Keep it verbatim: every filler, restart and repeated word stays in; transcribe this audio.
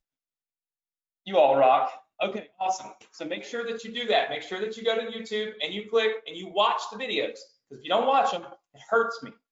You all rock. Okay, awesome. So make sure that you do that. Make sure that you go to YouTube and you click and you watch the videos, because if you don't watch them, it hurts me.